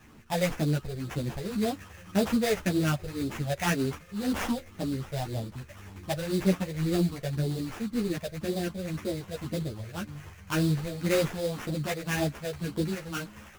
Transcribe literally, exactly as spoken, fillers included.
al este en la provincia de Sevilla, al sud-est en la província de Cádiz i al sud amb l'oceà Atlàntic. La província està dividida en vuitanta-un municipis i la capital de la província és la ciutat de Huelva. Els ingressos derivats del turisme